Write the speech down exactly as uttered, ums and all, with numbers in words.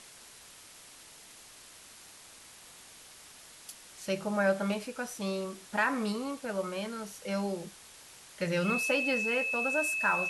Sei como é, eu também fico assim. Pra mim, pelo menos, eu. Quer dizer, eu não sei dizer todas as causas,